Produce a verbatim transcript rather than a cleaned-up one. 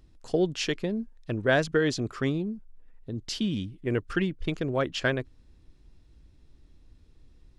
cold chicken, and raspberries and cream, and tea in a pretty pink and white china